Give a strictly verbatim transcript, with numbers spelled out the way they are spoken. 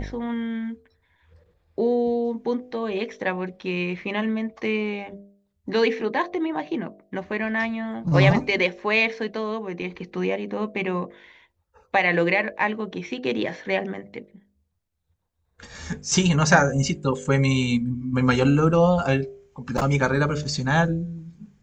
es un, un punto extra porque finalmente lo disfrutaste, me imagino. No fueron años, Ajá. obviamente, de esfuerzo y todo, porque tienes que estudiar y todo, pero para lograr algo que sí querías realmente. Sí, no, o sea, insisto, fue mi, mi mayor logro haber completado mi carrera profesional